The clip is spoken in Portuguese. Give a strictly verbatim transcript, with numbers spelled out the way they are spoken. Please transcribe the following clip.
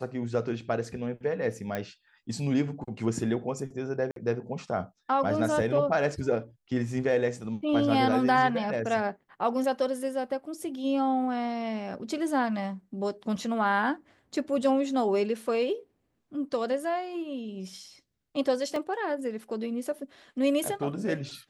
só que os atores parecem que não envelhecem, mas isso no livro que você leu com certeza deve, deve constar. Mas Alguns na série não atores. parece que, os- que eles envelhecem, mas Sim, na é, não verdade eles dá, né? envelhecem. Pra... Alguns atores eles até conseguiam é, utilizar, né? Bot- Continuar. Tipo o Jon Snow, ele foi em todas as. Em todas as temporadas. Ele ficou do início ao fim. No É início, eu não. todos eles.